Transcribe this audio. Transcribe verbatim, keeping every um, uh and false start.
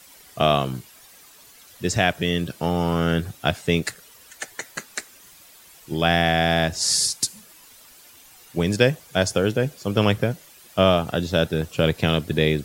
Um, this happened on, I think, last Wednesday, last Thursday, something like that. Uh, I just had to try to count up the days